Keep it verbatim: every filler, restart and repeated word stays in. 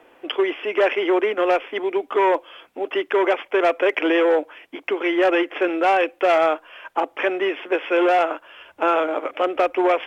Truizigarri hori nola zibuduko mutiko gazte batek, Leo Iturria deitzen da, eta aprendiz bezala uh, fantatua